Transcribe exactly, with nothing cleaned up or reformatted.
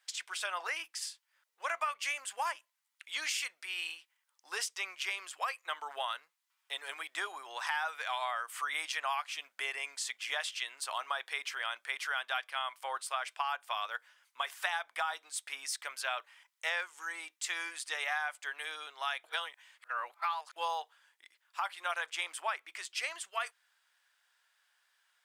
sixty percent of leagues. What about James White? You should be listing James White number one. And when we do, we will have our free agent auction bidding suggestions on my Patreon, patreon.com forward slash podfather. My Fab Guidance piece comes out every Tuesday afternoon like, well, how can you not have James White? Because James White